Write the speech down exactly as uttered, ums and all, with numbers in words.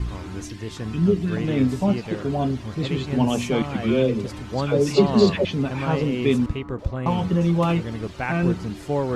on this edition of Radio Theatre. The one, this was the one I showed you earlier. Just one so song, this is a section that M I A's hasn't been paper plane. In any way. We're going to go backwards and, and forwards.